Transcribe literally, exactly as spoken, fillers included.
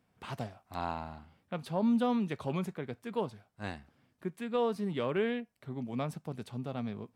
받아요. 아. 그럼 점점 이제 검은 색깔이 뜨거워져요. 네. 그 뜨거워지는 열을 결국 모낭세포한테 전달하면